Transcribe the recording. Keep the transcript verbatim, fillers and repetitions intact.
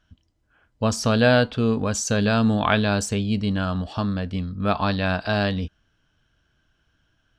Vessalatu vesselamu ala seyyidina Muhammedin ve ala alih.